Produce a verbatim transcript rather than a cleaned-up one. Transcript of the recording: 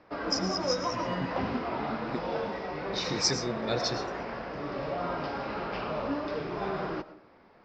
Sí, sí, sí, sí. Ese fue un marcha.